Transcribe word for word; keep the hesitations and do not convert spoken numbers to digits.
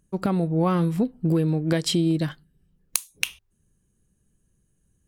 Oka mu buwanvu gwe mugga Kiyira.